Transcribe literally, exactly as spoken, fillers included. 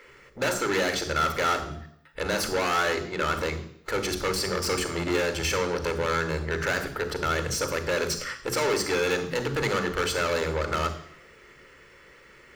That's the reaction that I've gotten, and that's why, you know, I think coaches posting on social media, just showing what they've learned and your traffic kryptonite and stuff like that, it's it's always good, and, and depending on your personality and whatnot,